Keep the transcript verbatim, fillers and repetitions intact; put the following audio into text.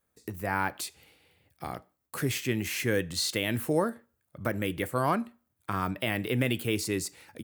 that uh, Christians should stand for, but may differ on. Um, and in many cases,